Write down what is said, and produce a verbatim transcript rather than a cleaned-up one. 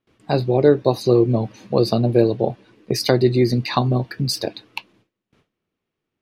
As water buffalo milk was unavailable, they started using cow milk instead.